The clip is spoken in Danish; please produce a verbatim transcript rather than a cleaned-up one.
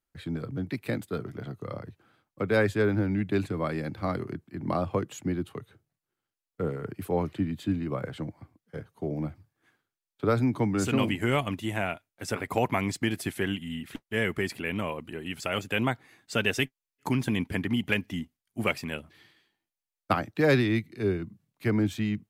vaccineret, men det kan stadigvæk lade sig gøre, ikke? Og der især den her nye delta-variant har jo et, et meget højt smittetryk øh, i forhold til de tidlige variationer af corona. Så der er sådan en kombination. Så når vi hører om de her altså rekordmange smittetilfælde i flere europæiske lande, og i og for sig også i Danmark, så er det altså ikke kun sådan en pandemi blandt de uvaccinerede? Nej, det er det ikke, øh, kan man sige.